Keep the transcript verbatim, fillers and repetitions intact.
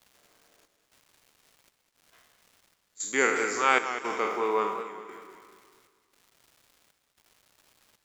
сбер ты знаешь кто такой вампир